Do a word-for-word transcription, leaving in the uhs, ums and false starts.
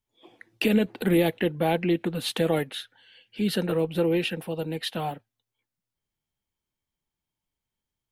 Kenneth reacted badly to the steroids. He is under observation for the next hour.